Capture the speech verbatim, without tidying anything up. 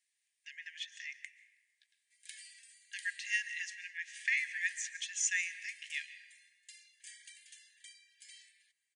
Let me know what you think. Number ten is one of my favorites, which is Saying Thank You.